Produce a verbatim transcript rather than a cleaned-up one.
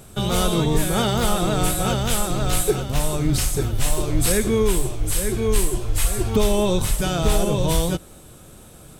بگو بگو دخترها